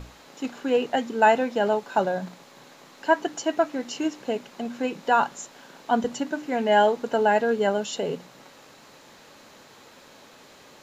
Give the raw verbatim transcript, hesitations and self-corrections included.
to create a lighter yellow color. Cut the tip of your toothpick and create dots on the tip of your nail with a lighter yellow shade.